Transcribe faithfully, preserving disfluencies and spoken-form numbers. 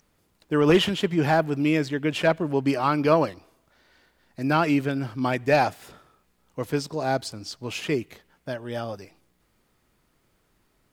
The relationship you have with me as your good shepherd will be ongoing, and not even my death or physical absence will shake that reality.